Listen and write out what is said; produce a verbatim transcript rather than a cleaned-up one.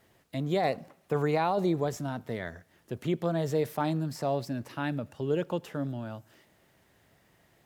And yet, the reality was not there. The people in Isaiah find themselves in a time of political turmoil,